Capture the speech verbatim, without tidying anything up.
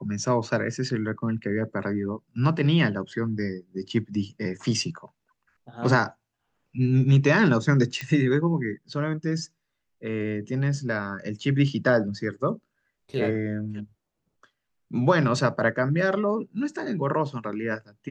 comenzaba a usar ese celular con el que había perdido, no tenía la opción de, de chip di- eh, físico. O Ajá. sea, n- ni te dan la opción de chip físico, es como que solamente es, eh, tienes la, el chip digital, ¿no es cierto? Claro. Eh, bueno, o sea, para cambiarlo, no es tan engorroso en realidad.